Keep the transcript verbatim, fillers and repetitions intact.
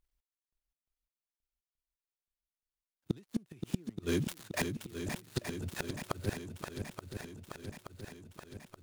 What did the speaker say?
Listen to hearing loops, loops, loops, loops, loops, loops, loops, loops, loops, loops, loops, loops.